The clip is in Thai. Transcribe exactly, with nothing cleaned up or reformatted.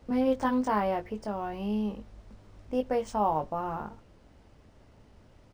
ไม่ได้ตั้งใจอ่ะพี่จอยรีบไปสอบอ่ะ